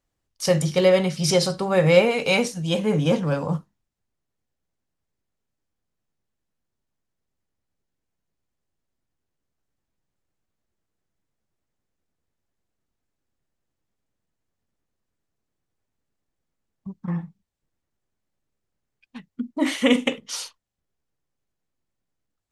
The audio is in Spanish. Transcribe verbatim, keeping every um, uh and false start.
Sentís que le beneficia eso a tu bebé, es diez de diez luego.